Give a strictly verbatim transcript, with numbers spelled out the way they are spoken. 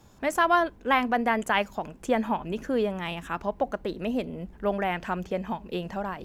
ไม่ทราบว่าแรงบันดาลใจของเทียนหอมนี่คือยังไงอะคะเพราะปกติไม่เห็นโรงแรมทำเทียนหอมเองเท่าไหร่